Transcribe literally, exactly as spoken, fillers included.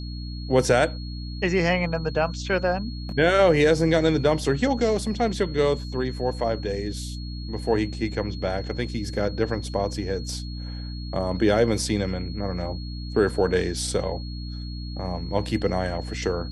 What's that? Is he hanging in the dumpster then? No, he hasn't gotten in the dumpster. He'll go, sometimes he'll go three, four, five days before he, he comes back. I think he's got different spots he hits. Um, but yeah, I haven't seen him in, I don't know, three or four days. So um, I'll keep an eye out for sure.